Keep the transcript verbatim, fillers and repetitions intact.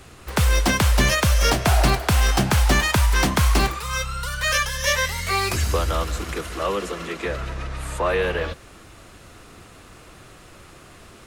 पुष्पा नाम सुन के फ्लावर समझे क्या? फायर है।